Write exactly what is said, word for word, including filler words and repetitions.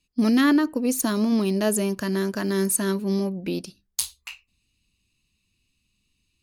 munaana ku bisaamu mwenda zenkanankana nsanvu mu bbiri.